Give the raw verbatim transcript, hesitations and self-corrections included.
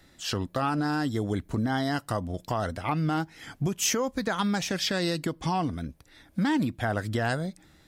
سلطانة يو البناية قابو قارد عما بوتشوبد عما شرشاية جو بارلمنت ماني بالغ جاوي